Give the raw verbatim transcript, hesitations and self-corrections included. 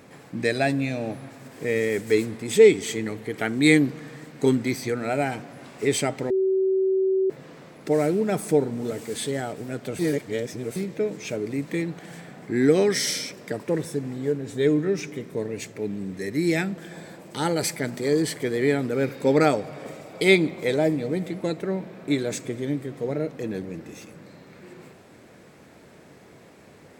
del año eh, veintiséis, sino que también condicionará esa aprobación por alguna fórmula que sea una transferencia que se habiliten los catorce millones de euros que corresponderían a las cantidades que debieran de haber cobrado en el año veinticuatro y las que tienen que cobrar en el veinticinco.